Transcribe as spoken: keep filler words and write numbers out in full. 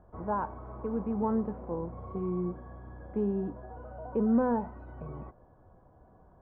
that it would be wonderful to be immersed in it.